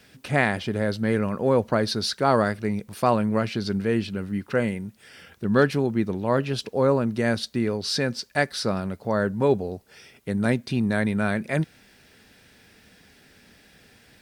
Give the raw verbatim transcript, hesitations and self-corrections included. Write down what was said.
cash it has made on oil prices skyrocketing following Russia's invasion of Ukraine. The merger will be the largest oil and gas deal since Exxon acquired Mobil in nineteen ninety-nine. And